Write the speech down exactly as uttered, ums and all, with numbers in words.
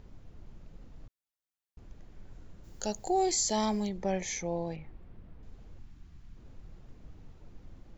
какой самый большой